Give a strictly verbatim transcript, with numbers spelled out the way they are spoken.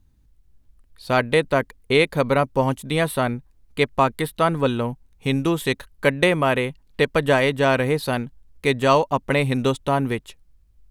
ਸਾਡੇ ਤੱਕ ਇਹ ਖ਼ਬਰਾਂ ਪਹੁੰਚਦੀਆਂ ਸਨ ਕਿ ਪਾਕਿਸਤਾਨ ਵੱਲੋਂ ਹਿੰਦੂ ਸਿੱਖ ਕੱਢੇ ਮਾਰੇ ਤੇ ਭਜਾਏ ਜਾ ਰਹੇ ਸਨ ਕਿ ਜਾਓ ਆਪਣੇ ਹਿੰਦੁਸਤਾਨ ਵਿਚ.